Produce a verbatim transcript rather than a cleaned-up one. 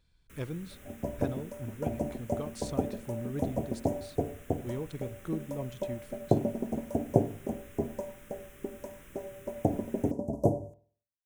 Evans, Pennell and Rennick have got sight for meridian distance. We ought to get a good longitude fix.